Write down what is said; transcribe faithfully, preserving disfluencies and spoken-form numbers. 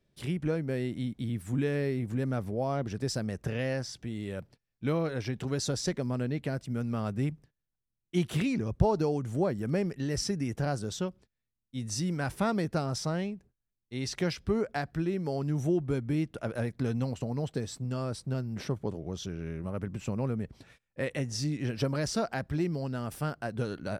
crie, puis là, il, il, il voulait, il voulait m'avoir, puis j'étais sa maîtresse, puis euh, là, j'ai trouvé ça sec à un moment donné quand il m'a demandé, écrit, là, pas de haute voix, il a même laissé des traces de ça. Il dit, ma femme est enceinte, et est-ce que je peux appeler mon nouveau bébé avec le nom? Son nom, c'était Snon, Snon, je sais pas trop, je me rappelle plus de son nom, là, mais elle, elle dit, j'aimerais ça appeler mon enfant, de,